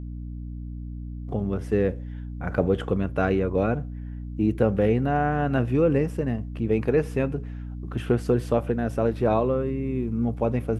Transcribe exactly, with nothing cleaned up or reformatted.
como você acabou de comentar aí agora, e também na, na violência, né? Que vem crescendo, o que os professores sofrem na sala de aula e não podem fazer